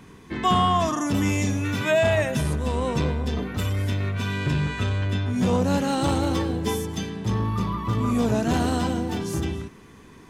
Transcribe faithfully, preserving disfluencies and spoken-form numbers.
Por mis besos llorarás, llorarás.